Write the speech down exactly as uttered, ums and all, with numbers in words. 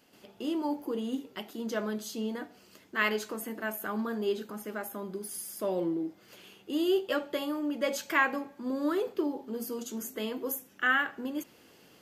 e Mucuri, aqui em Diamantina, na área de concentração, manejo e conservação do solo. E eu tenho me dedicado muito nos últimos tempos a ministrar